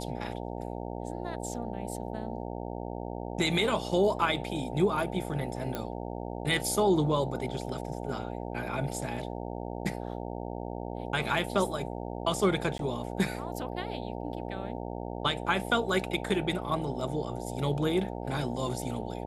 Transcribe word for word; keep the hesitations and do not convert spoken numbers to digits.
Isn't that so nice of them? They made a whole I P, new I P for Nintendo. And it sold well, but they just left it to die. I, I'm sad. Like, I felt like... I'll sorry to cut you off. Oh, it's okay. You can keep going. Like, I felt like it could have been on the level of Xenoblade, and I love Xenoblade.